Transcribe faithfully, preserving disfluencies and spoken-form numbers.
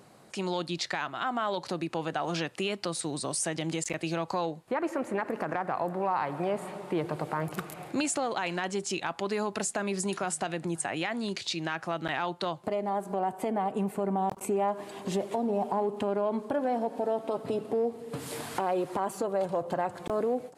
tým lodičkám a málo kto by povedal, že tieto sú zo sedemdesiatych rokov. Ja by som si napríklad rada obula aj dnes tieto topánky. Myslel aj na deti a pod jeho prstami vznikla stavebnica Janík či nákladné auto. Pre nás bola cenná informácia, že on je autorom prvého prototypu aj pásového traktoru.